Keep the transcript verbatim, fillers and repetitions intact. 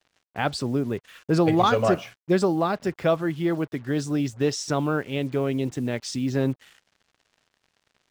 Absolutely. There's a Thank lot so to there's a lot to cover here with the Grizzlies this summer and going into next season.